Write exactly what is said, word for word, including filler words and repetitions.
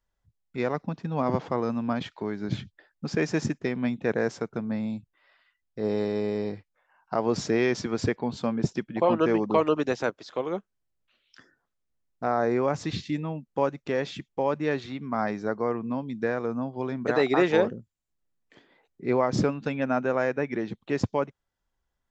E ela continuava falando mais coisas. Não sei se esse tema interessa também é, a você, se você consome esse tipo de Qual o nome, qual o conteúdo. nome dessa psicóloga? Ah, eu assisti num podcast Pode Agir Mais. Agora, o nome dela eu não vou É da lembrar igreja, é? agora. Eu acho, se eu não estou enganado, ela é da igreja. Porque esse podcast